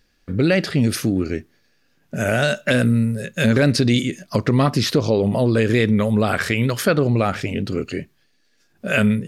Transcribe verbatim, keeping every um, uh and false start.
beleid gingen voeren. Uh, en een rente die automatisch toch al om allerlei redenen omlaag ging, nog verder omlaag gingen drukken. En